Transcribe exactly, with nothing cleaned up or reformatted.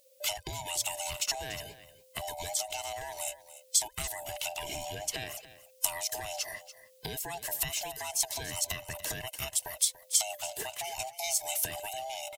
Keep always go the extra mile, and the wins are given early, so everyone can go home on time. There's Grainger, offering professional grade supplies backed by product experts, so you can quickly and easily find what you need.